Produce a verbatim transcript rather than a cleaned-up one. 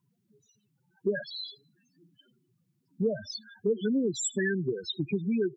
Yes. Yes. Let, let me expand this, because we have